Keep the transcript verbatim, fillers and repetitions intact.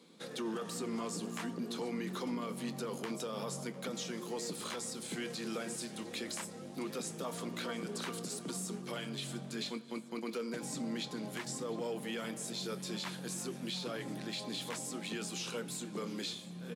Du rappst immer so wütend, Homie, komm mal wieder runter. Hast ne ganz schön große Fresse für die Lines, die du kickst. Nur dass davon keine trifft, ist bisschen peinlich für dich. Und, und, und, und dann nennst du mich nen Wichser, wow, wie einzigartig. Es juckt mich eigentlich nicht, was du hier so schreibst über mich.